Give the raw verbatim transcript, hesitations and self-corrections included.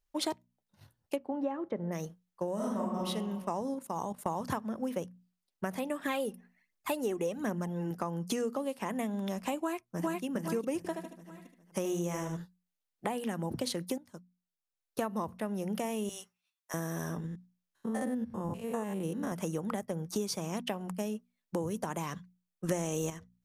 Cuốn sách, cái cuốn giáo trình này của một học sinh phổ phổ phổ thông á quý vị, mà thấy nó hay, thấy nhiều điểm mà mình còn chưa có cái khả năng khái quát, mà thậm chí mình chưa biết á, thì à, đây là một cái sự chứng thực cho một trong những cái à, một cái điểm mà thầy Dũng đã từng chia sẻ trong cái buổi tọa đàm về